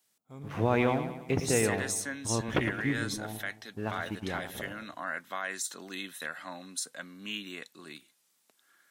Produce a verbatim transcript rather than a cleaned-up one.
Voyons, essayons, Citizens in reprit areas vivement affected by the l'archidiacre. typhoon are advised to leave their homes immediately.